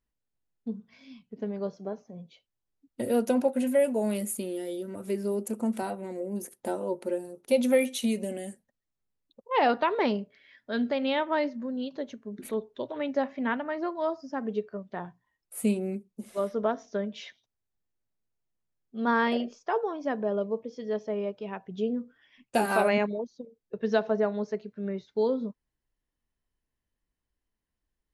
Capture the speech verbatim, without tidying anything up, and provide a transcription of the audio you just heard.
Eu também gosto bastante. Eu tenho um pouco de vergonha, assim, aí uma vez ou outra eu cantava uma música e tal, pra... porque é divertido, né? É, eu também. Eu não tenho nem a voz bonita, tipo, tô totalmente desafinada, mas eu gosto, sabe, de cantar. Sim. Gosto bastante. Mas tá bom, Isabela. Eu vou precisar sair aqui rapidinho. E Tá, falar em almoço. Eu preciso fazer almoço aqui pro meu esposo.